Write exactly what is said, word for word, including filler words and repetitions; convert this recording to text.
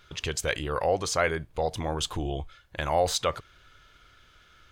kids that year all decided Baltimore was cool and all stuck